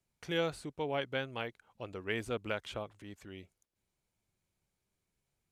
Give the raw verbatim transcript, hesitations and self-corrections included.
Clear super wideband mic on the Razer Blackshark V three.